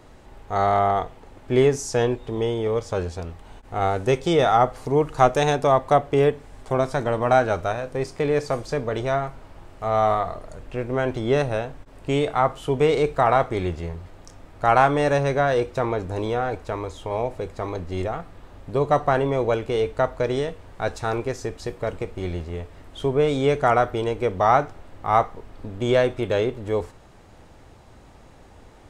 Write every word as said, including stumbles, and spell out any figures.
Please send me your suggestion. देखिए, आप fruit खाते हैं तो आपका पेट थोड़ा सा गड़बड़ा जाता है, तो इसके लिए सबसे बढ़िया ट्रीटमेंट ये है कि आप सुबह एक काढ़ा पी लीजिए। काढ़ा में रहेगा एक चम्मच धनिया, एक चम्मच सौंफ, एक चम्मच जीरा, दो कप पानी में उबल के एक कप करिए और छान के सिप सिप करके पी लीजिए। सुबह ये काढ़ा पीने के बाद आप डी आई पी डाइट जो